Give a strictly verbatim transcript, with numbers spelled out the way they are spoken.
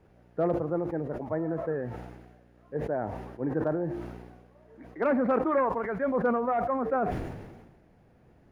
todas las personas que nos acompañan este, esta bonita tarde. Gracias, Arturo, porque el tiempo se nos va. ¿Cómo estás?